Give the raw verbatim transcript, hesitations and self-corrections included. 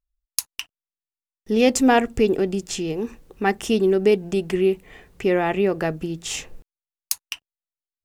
Liet mar piny odiechieng' ma kiny nobed digri piero ariyo gabich.